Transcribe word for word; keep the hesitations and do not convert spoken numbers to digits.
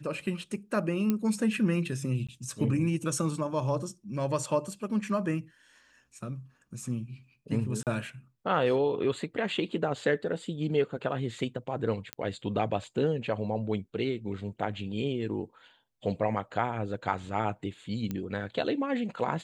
Então acho que a gente tem que estar bem constantemente, assim, a gente descobrindo Uhum, e traçando novas rotas, novas rotas para continuar bem, sabe? Assim, o que que você uhum. acha? Ah, eu, eu sempre achei que dar certo era seguir meio com aquela receita padrão, tipo, ah, estudar bastante, arrumar um bom emprego, juntar dinheiro, comprar uma casa, casar, ter filho, né? Aquela imagem clássica